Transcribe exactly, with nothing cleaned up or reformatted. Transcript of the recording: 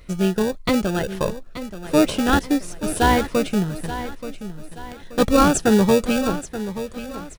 legal and delightful. Fortunatus aside Fortunata. Applause from the whole table.